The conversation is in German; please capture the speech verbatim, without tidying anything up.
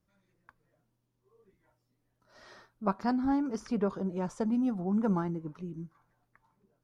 Wackernheim ist jedoch in erster Linie Wohngemeinde geblieben.